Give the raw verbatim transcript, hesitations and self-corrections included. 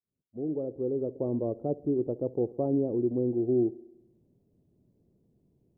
Mungu anatueleza kwamba wakati utakapofanya ulimwengu huu